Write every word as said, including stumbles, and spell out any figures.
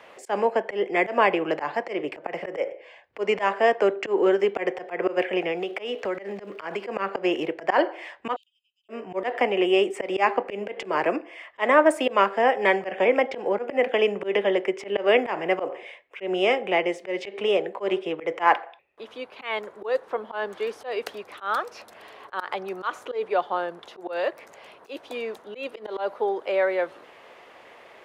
சமூகத்தில் நடமாடியுள்ளதாக தெரிவிக்கப்படுகிறது. புதிதாக தொற்று உறுதிப்படுத்தப்படுபவர்களின் எண்ணிக்கை தொடர்ந்தும் அதிகமாகவே இருப்பதால் மக்கள் முடக்க நிலையை சரியாக பின்பற்றுமாறும், அனாவசியமாக நண்பர்கள் மற்றும் உறவினர்களின் வீடுகளுக்கு செல்ல வேண்டாம் எனவும் பிரீமியர் கிளாடிஸ் பெர்ஜிக்லியன் கோரிக்கை விடுத்தார். If you can work from home, do so. If you can't, uh, and you must leave your home to work, if you live in the local area of